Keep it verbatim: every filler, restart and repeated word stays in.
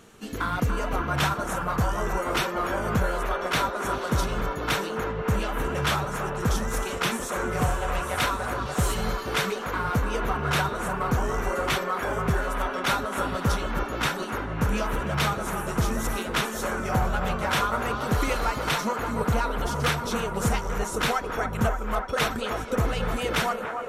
I be about my dollars in my own world, with my own girls, popping dollars on my G. We, we off in the dollars with the juice, get loose on y'all and make it holler. See me, I be about my dollars in my own world, with my own girls, popping dollars on my G. We, we off in the dollars with the juice, get loose on y'all, I make it holler. Make you feel like you drunk, you a gallon of straight gin. What's happening? It's a party cracking up in my playpen, the playpen party.